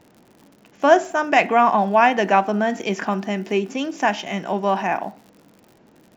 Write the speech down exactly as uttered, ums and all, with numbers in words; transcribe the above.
First, some background on why the government is contemplating such an overhaul.